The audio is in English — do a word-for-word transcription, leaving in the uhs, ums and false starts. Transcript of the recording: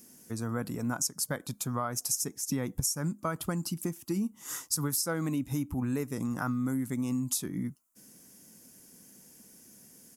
already, and that's expected to rise to sixty-eight percent by twenty fifty. So with so many people living and moving into